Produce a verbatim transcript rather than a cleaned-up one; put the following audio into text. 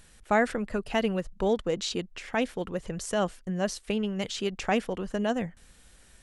Far from coquetting with Boldwood, she had trifled with himself, and thus feigning that she had trifled with another.